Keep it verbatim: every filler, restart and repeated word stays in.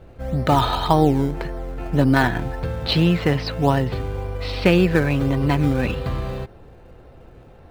Behold the man. Jesus was savoring the memory